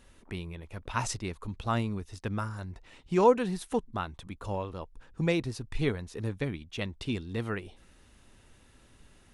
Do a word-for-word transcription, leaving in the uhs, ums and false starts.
Being in a capacity of complying with his demand, he ordered his footman to be called up, who made his appearance in a very genteel livery.